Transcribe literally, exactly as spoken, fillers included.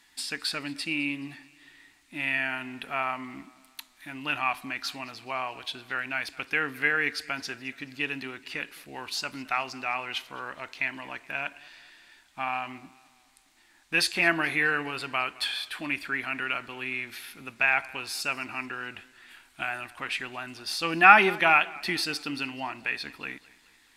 six seventeen, and um, and Linhof makes one as well, which is very nice, but they're very expensive. You could get into a kit for seven thousand dollars for a camera like that. Um, this camera here was about twenty-three hundred dollars, I believe. The back was seven hundred dollars, and of course your lenses. So now you've got two systems in one, basically.